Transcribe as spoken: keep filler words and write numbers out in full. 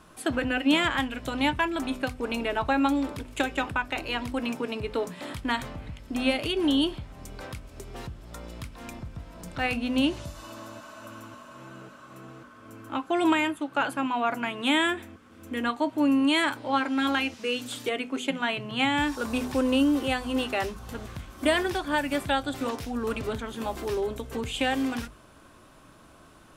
Sebenarnya undertone-nya kan lebih ke kuning dan aku emang cocok pakai yang kuning-kuning gitu. Nah, dia ini kayak gini. Aku lumayan suka sama warnanya. Dan aku punya warna light beige dari cushion lainnya, lebih kuning yang ini kan. Dan untuk harga seratus dua puluh di bawah seratus lima puluh untuk cushion,